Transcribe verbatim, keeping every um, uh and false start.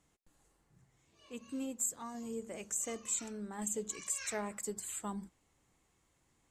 It needs only the exception message extracted from